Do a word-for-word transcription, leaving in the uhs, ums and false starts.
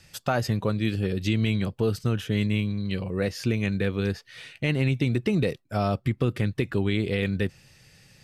starts and continues your gymming, your personal training, your wrestling endeavors, and anything. The thing that uh, people can take away and that